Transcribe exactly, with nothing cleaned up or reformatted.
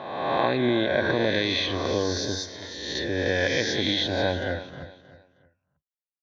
Any accommodation closest to the exhibition center.